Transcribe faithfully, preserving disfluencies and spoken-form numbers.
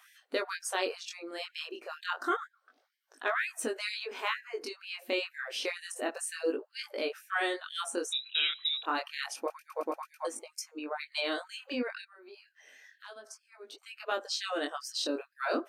Their website is dreamland baby co dot com. All right, so there you have it. Do me a favor, share this episode with a friend. Also, podcast where you're listening to me right now. Leave me a review. I'd love to hear what you think about the show, and it helps the show to grow.